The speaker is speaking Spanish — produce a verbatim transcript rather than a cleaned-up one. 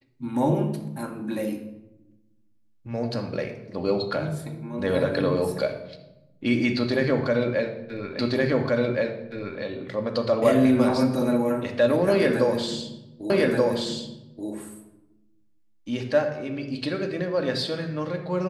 Mount and Blade. Mountain Blade, lo voy a buscar. Sí, De Mount verdad and que lo voy a Blade, sí. buscar. Y, y tú tienes que buscar el, el- el- tú tienes que buscar el, el, el, el Rome Total War. Es El Moment más, Total War está el uno está y el totalmente. dos. Uh, y el totalmente. dos. Uf. Y está, y, mi- y creo que tiene variaciones, no recuerdo